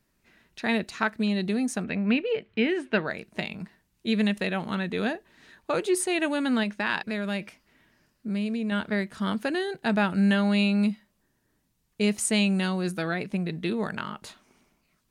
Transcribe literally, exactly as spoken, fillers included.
trying to talk me into doing something. Maybe it is the right thing, even if they don't want to do it. What would you say to women like that? They're like maybe not very confident about knowing if saying no is the right thing to do or not.